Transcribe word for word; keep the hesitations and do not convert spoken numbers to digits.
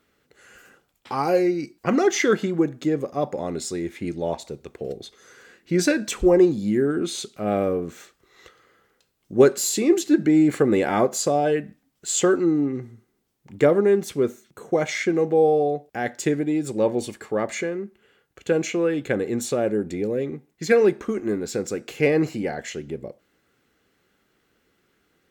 I, I'm not sure he would give up, honestly, if he lost at the polls. He's had twenty years of what seems to be, from the outside, certain governance with questionable activities, levels of corruption, potentially, kind of insider dealing. He's kind of like Putin in a sense. Like, can he actually give up?